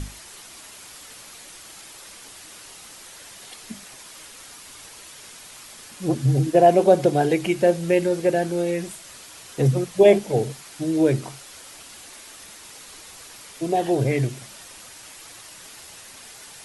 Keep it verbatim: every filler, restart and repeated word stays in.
Un, un grano, cuanto más le quitas, menos grano es. Es un hueco, un hueco, un agujero.